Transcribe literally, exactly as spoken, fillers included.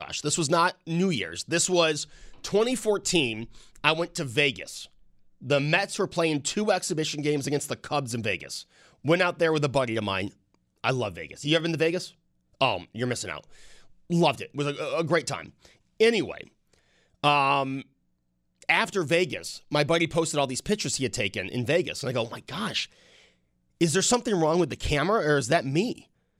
Gosh, this was not New Year's. This was twenty fourteen. I went to Vegas. The Mets were playing two exhibition games against the Cubs in Vegas. Went out there with a buddy of mine. I love Vegas. You ever been to Vegas? Oh, you're missing out. Loved it. It was a, a great time. Anyway, um, after Vegas, my buddy posted all these pictures he had taken in Vegas. And I go, oh my gosh, is there something wrong with the camera or is that me?